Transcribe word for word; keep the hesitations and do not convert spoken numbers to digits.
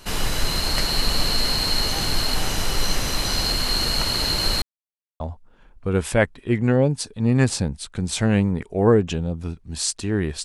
but affect ignorance and innocence concerning the origin of the mysterious